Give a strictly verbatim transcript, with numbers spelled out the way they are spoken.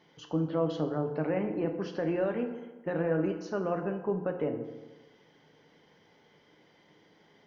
els controls sobre el terreny i a posteriori que realitza l'òrgan competent.